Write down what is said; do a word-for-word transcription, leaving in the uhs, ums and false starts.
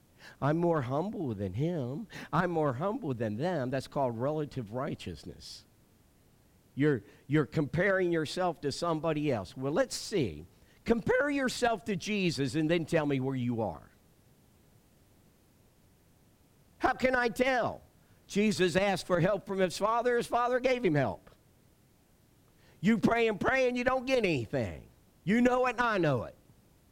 I'm more humble than him. I'm more humble than them. That's called relative righteousness. You're, you're comparing yourself to somebody else. Well, let's see. Compare yourself to Jesus and then tell me where you are. How can I tell? Jesus asked for help from his Father. His Father gave him help. You pray and pray and you don't get anything. You know it and I know it.